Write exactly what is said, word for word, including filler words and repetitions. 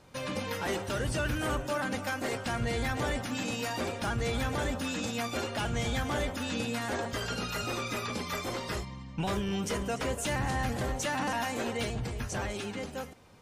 আরে তোর জন্য পরাণ কাঁদে কাঁদে আমার হিয়া, কাঁদে আমার হিয়া, কাঁদে আমার হিয়া। মন যে তোকে চাই চাই রে, চাই রে তোকে।